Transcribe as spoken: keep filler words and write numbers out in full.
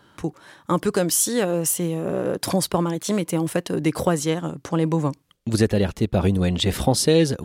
peau. Un peu comme si euh, ces euh, transports maritimes étaient en fait euh, des croisières pour les bovins. Vous êtes alerté par une O N G française.